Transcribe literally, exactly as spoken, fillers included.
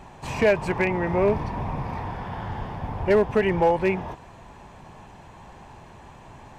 Sheds are being removed. They were pretty moldy.